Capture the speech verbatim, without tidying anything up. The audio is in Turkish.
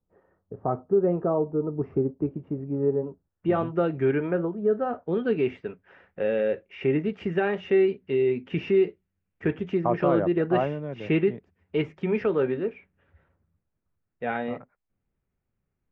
farklı renk aldığını, bu şeritteki çizgilerin bir anda görünmez oldu ya da onu da geçtim. Ee, şeridi çizen şey e, kişi kötü çizmiş Hata olabilir yaptı. Ya da şerit eskimiş olabilir. Yani